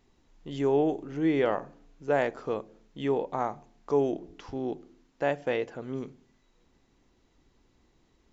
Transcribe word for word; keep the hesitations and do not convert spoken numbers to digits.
由瑞尔再可又阿 go to 戴费特米